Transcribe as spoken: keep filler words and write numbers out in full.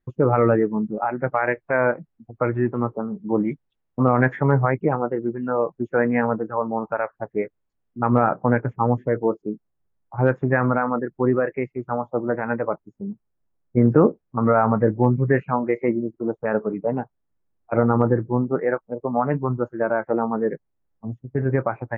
বুঝতে ভালো লাগে বন্ধু। আর দেখো আরেকটা ব্যাপার যদি তোমাকে আমি বলি, আমরা অনেক সময় হয় কি আমাদের বিভিন্ন বিষয় নিয়ে আমাদের যখন মন খারাপ থাকে বা আমরা কোনো একটা সমস্যায় পড়ছি, দেখা যাচ্ছে যে আমরা আমাদের পরিবারকে সেই সমস্যাগুলো জানাতে পারতেছি না, কিন্তু আমরা আমাদের বন্ধুদের সঙ্গে সেই জিনিসগুলো শেয়ার করি, তাই না? কারণ আমাদের বন্ধু এরকম এরকম অনেক বন্ধু আছে যারা আসলে আমাদের সুখে দুঃখে পাশে থাকে।